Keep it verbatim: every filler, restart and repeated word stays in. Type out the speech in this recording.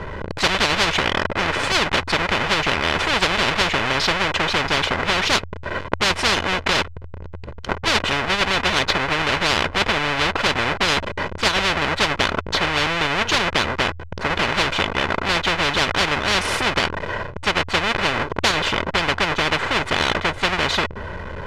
总统候选人，让四个总统候选人、副总统候选人的身份出现在选票上。那在一个布局如果没有办法成功的话，郭台铭有可能会加入民众党，成为民众党的总统候选人，那就会让二零二四的这个总统大选变得更加的复杂，这真的是